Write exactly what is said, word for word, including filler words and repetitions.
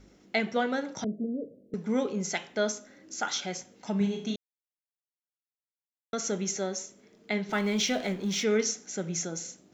Employment continued to grow in sectors such as community services and financial and insurance services.